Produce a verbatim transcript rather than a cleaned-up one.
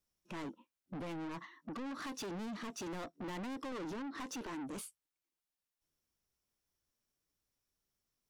電話 ごーはちにーはち のななごーよんはち 番です。